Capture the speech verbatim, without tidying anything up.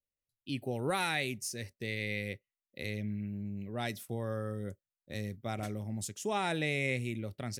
equal rights, este, um, rights for, eh, para los homosexuales y los trans,